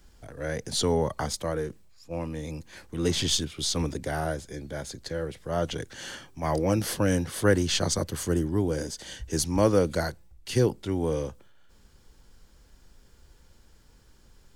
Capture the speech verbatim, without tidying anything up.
right? And so I started forming relationships with some of the guys in Basic Terrorist Project. My one friend, Freddie, shouts out to Freddie Ruiz, his mother got killed through a